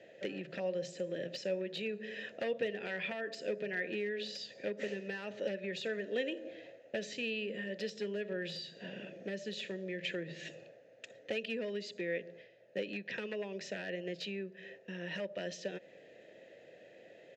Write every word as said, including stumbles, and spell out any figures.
that you've called us to live. So would you open our hearts, open our ears, open the mouth of your servant Lenny as he uh, just delivers a message from your truth. Thank you, Holy Spirit, that you come alongside and that you uh, help us to